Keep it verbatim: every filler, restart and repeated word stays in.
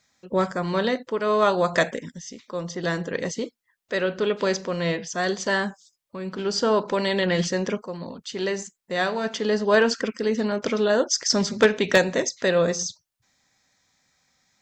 Guacamole, puro aguacate, así, con cilantro y así. Pero tú le puedes poner salsa o incluso ponen en el centro como chiles de agua, chiles güeros, creo que le dicen en otros lados, que son súper picantes, pero es